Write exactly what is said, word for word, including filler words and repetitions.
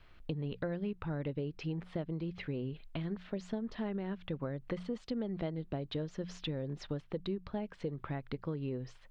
In the early part of eighteen seventy-three, and for some time afterward, the system invented by Joseph Stearns was the duplex in practical use.